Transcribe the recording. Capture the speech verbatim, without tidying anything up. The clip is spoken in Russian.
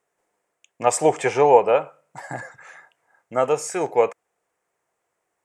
На слух тяжело, да? Надо ссылку от